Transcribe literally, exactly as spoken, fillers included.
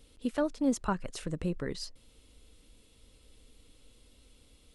He felt in his pockets for the papers.